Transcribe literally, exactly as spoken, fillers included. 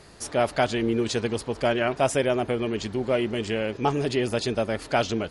w każdej minucie tego spotkania. Ta seria na pewno będzie długa i będzie, mam nadzieję, zacięta tak w każdym meczu.